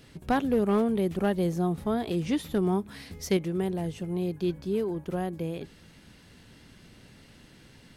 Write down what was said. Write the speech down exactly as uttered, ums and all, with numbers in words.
Nous parlerons des droits des enfants et justement, c'est demain la journée dédiée aux droits des